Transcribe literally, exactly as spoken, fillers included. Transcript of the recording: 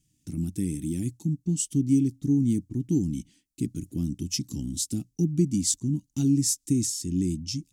Tra materia è composto di elettroni e protoni che, per quanto ci consta, obbediscono alle stesse leggi